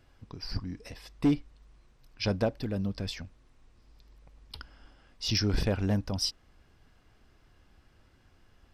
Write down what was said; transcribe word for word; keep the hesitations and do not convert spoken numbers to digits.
donc flux F T, j'adapte la notation. Si je veux faire l'intensité,